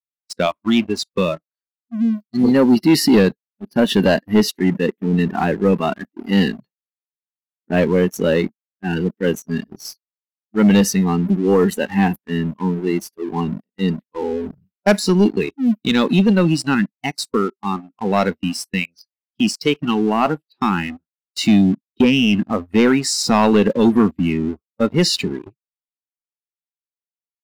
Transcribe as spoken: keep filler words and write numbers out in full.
stuff, read this book. Mm-hmm. And, you know, we do see a, a touch of that history bit going into iRobot at the end, right, where it's like uh, the president is reminiscing on the wars that happened only leads to one end goal. Absolutely. Mm-hmm. You know, even though he's not an expert on a lot of these things, he's taken a lot of time to gain a very solid overview of history.